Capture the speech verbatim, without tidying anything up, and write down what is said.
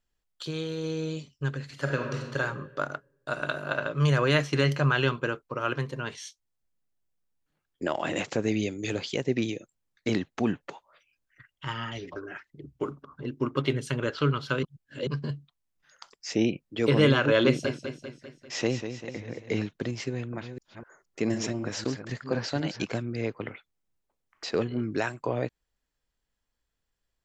¿Qué? No, pero es que esta pregunta es trampa. Ah, mira, voy a decir el camaleón, pero probablemente no es. No, en esta te vi, en biología te pillo. El pulpo. Ah, es verdad, el pulpo. El pulpo tiene sangre azul, ¿no sabes? Sí, yo Es de comí la pulpo y... realeza. Sí, es el príncipe del mar. Tienen sangre azul, tres corazones y cambia de color. Se vuelven blancos a veces.